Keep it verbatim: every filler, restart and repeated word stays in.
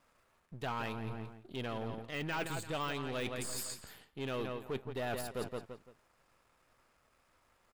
dying, you know, and not just dying like, you know, quick deaths, but